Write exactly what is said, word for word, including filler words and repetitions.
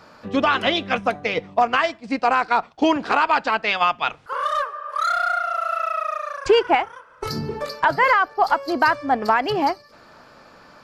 जुदा नहीं कर सकते और ना ही किसी तरह का खून खराबा चाहते हैं वहां पर। ठीक है, अगर आपको अपनी बात मनवानी है